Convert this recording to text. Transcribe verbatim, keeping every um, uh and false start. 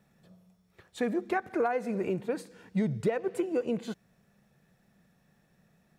So if you're capitalizing the interest, you're debiting your interest